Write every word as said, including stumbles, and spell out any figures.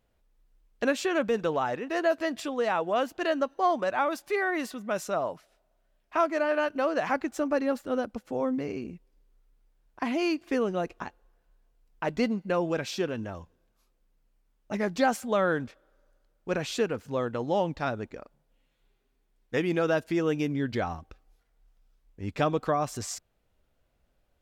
And I should have been delighted, and eventually I was, but in the moment, I was furious with myself. How could I not know that? How could somebody else know that before me? I hate feeling like I, I didn't know what I should have known. Like I've just learned what I should have learned a long time ago. Maybe you know that feeling in your job. You come across a